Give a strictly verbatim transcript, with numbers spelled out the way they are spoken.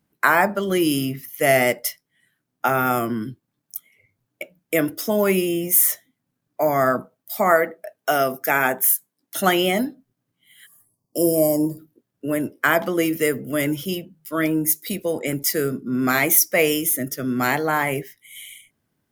I believe that um, employees are part of God's plan. And when I believe that when he brings people into my space, into my life,